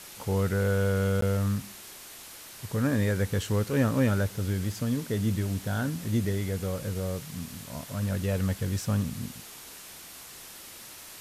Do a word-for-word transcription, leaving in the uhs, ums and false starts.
akkor, akkor nagyon érdekes volt, olyan, olyan lett az ő viszonyuk egy idő után, egy ideig ez a, ez a, a anya-gyermeke viszony